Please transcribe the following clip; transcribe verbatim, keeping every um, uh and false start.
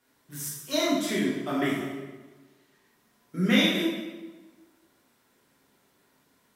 into a man. Maybe